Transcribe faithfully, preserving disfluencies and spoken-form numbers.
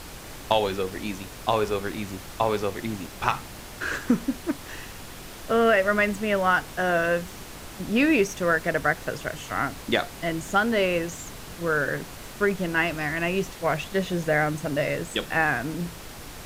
Always over easy. Always over easy. Always over easy. Pop. Oh, it reminds me a lot of, you used to work at a breakfast restaurant. Yeah. And Sundays were freaking nightmare, and I used to wash dishes there on Sundays. Yep. Um,